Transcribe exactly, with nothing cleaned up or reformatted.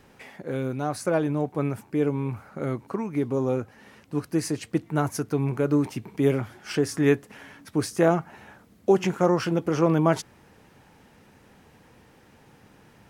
На Australian Open в первом круге было в две тысячи пятнадцатом году, теперь шесть лет спустя. Очень хороший напряженный матч.